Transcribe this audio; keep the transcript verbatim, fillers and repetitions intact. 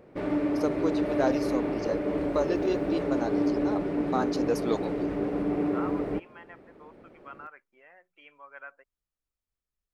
सबको जिम्मेदारी सौंप दी जाए। तो पहले तो एक टीम बना लीजिए ना, पाँच छह दस लोगों की। हाँ वो टीम मैंने अपने दोस्तों की बना रखी है, टीम वगैरह